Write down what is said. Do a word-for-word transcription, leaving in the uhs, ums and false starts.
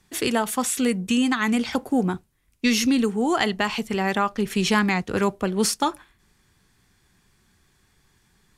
إلى فصل الدين عن الحكومة، يجمله الباحث العراقي في جامعة أوروبا الوسطى